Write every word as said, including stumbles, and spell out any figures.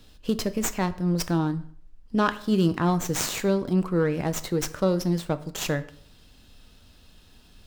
He took his cap and was gone, not heeding Alice's shrill inquiry as to his clothes and his ruffled shirt.